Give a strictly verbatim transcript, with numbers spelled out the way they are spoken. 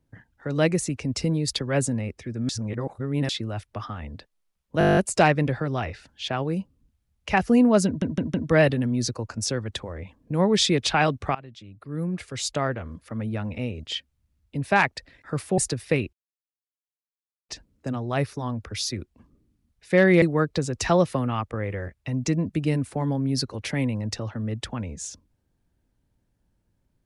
Her legacy continues to resonate through the arena she left behind. Let's dive into her life, shall we? Kathleen wasn't bred in a musical conservatory, nor was she a child prodigy groomed for stardom from a young age. In fact, her force of fate than a lifelong pursuit. Ferrier worked as a telephone operator and didn't begin formal musical training until her mid-twenties.